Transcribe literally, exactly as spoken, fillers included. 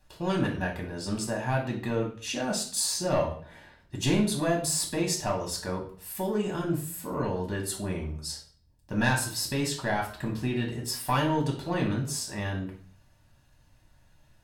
deployment mechanisms that had to go just so. The James Webb Space Telescope fully unfurled its wings. The massive spacecraft completed its final deployments and